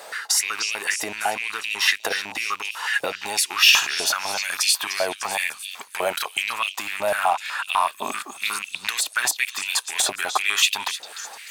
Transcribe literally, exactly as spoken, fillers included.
sledovať aj tie najmodernejšie trendy, lebo dnes už samozrejme existujú aj úplne, poviem to, inovatívne a, a dosť perspektívne spôsoby, ako riešiť tento